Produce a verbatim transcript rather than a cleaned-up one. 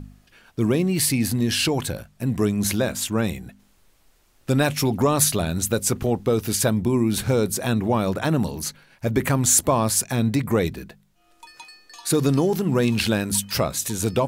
The rainy season is shorter and brings less rain. The natural grasslands that support both the Samburu's herds and wild animals have become sparse and degraded. So the Northern Rangelands Trust is adopting